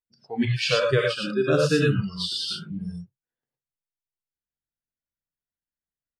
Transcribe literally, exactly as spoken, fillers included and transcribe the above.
komik bir şarkı yapacağım dedi. Ben söylemedim.